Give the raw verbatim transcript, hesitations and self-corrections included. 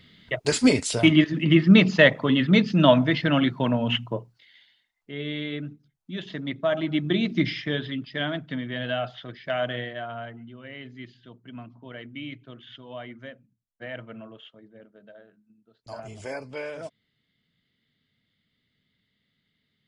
The Smiths? Sì, gli, gli Smiths, ecco, gli Smiths no, invece non li conosco. E io se mi parli di British, sinceramente mi viene da associare agli Oasis o prima ancora ai Beatles o ai Ve- Verve, non lo so, i Verve da, da No, i strano. Verve. Però